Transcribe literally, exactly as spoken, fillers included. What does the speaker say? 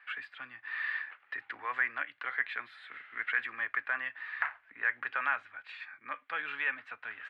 przy stronie tytułowej. No i trochę ksiądz wyprzedził moje pytanie, jakby to nazwać. No to już wiemy, co to jest.